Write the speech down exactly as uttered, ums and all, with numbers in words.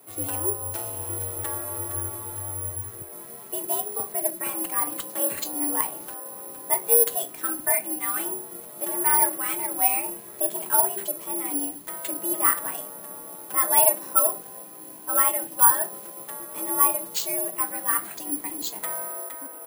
Cute. Be thankful for the friends God has placed in your life. Let them take comfort in knowing that no matter when or where, they can always depend on you to be that light. That light of hope, a light of love, and a light of true everlasting friendship.